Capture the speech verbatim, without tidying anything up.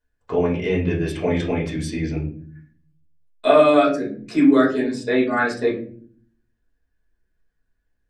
going into this twenty twenty-two season? Uh, to keep working, stay grinding, stay